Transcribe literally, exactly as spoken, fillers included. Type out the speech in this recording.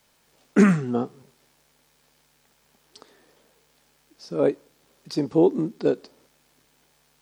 So I, it's important that